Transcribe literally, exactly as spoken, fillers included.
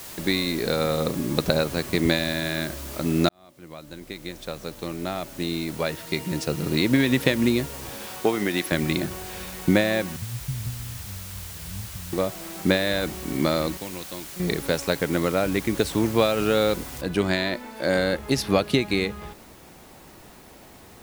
भी बताया था कि मैं ना अपने वालिदैन के अगेंस्ट जा सकता हूँ, ना अपनी वाइफ के अगेंस्ट जा सकता हूँ। ये भी मेरी फैमिली है, वो भी मेरी फैमिली है। मैं मैं कौन होता हूँ कि फ़ैसला करने वाला, लेकिन कसूरवार जो हैं इस वाक़ये के